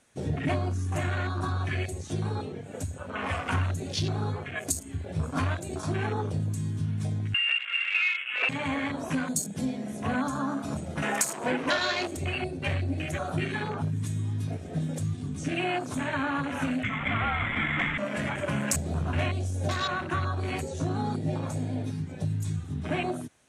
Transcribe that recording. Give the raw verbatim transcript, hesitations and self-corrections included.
Next time I'll be tuned. I'll be tuned. I'll be tuned. Have something strong. Remind me, baby, of you. Teardrops in my heart. Next time I'll be tuned.